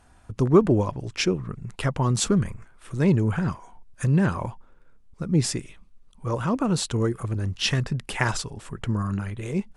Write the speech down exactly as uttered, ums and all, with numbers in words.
But the Wibblewobble children kept on swimming, for they knew how. And now, let me see. Well, how about a story of an enchanted castle for tomorrow night, eh?